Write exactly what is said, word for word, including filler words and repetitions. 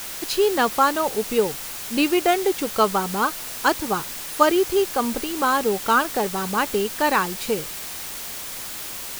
પછી નફાનો ઉપયોગ ડિવિડન્ડ ચૂકવવામાં અથવા ફરીથી કંપનીમાં રોકાણ કરવા માટે કરાય છે.